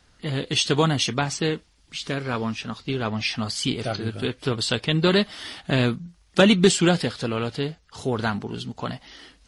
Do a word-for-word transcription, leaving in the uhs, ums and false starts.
اشتباه نشه، بحث بیشتر روانشناختی روانشناسی ابتلا به ساکن داره، ولی به صورت اختلالات خوردن بروز میکنه.